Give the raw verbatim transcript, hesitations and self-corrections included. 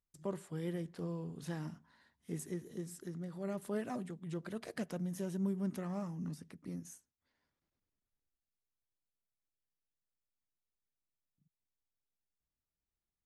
por fuera y todo, o sea, es, es, es, es mejor afuera. O Yo, yo creo que acá también se hace muy buen trabajo, no sé qué piensas.